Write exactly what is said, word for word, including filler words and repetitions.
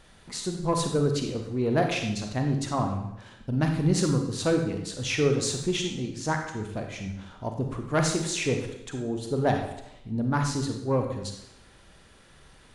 Next to the possibility of re-elections at any time, the mechanism of the Soviets assured a sufficiently exact reflection of the progressive shift towards the left in the masses of workers